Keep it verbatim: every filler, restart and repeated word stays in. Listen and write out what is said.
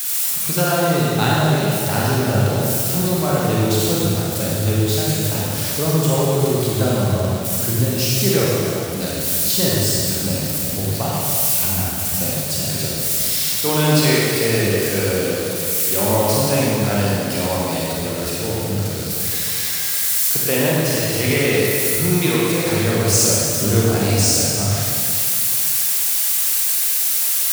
그 사람이 만약에 나중에라도 한국말을 배우고 싶어진다. 배우고 시작했다. 그럼 저것도 기다려서 굉장히 쉽게 배워요. 네. chance. 네. 오빠. 아, 네. 그렇죠. 또는 제, 제, 그, 영어 선생님 하는 경험에 걸려가지고, 그때는 되게 흥미롭게 가려고 했어요. 노력 많이 했어요.